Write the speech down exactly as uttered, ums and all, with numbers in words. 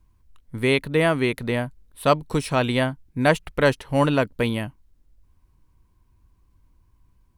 ਵੇਖਦਿਆਂ ਵੇਖਦਿਆਂ ਸਭ ਖੁਸ਼ਹਾਲੀਆਂ ਨਸ਼ਟ-ਭ੍ਰਸ਼ਟ ਹੋਣ ਲੱਗ ਪਈਆਂ.